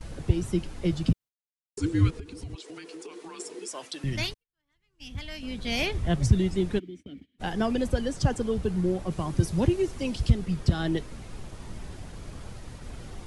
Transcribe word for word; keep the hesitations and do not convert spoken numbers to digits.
basic education. Thank you so much for making time for us this afternoon. Thank you for having me. Hello, U J. Absolutely incredible stuff. Uh, now, Minister, let's chat a little bit more about this. What do you think can be done